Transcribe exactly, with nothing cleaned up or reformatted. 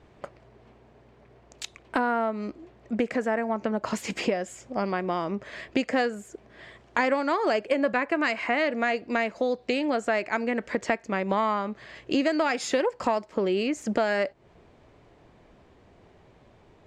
Um, because I didn't want them to call C P S on my mom, because I don't know, like in the back of my head, my, my whole thing was like, I'm going to protect my mom, even though I should have called police, but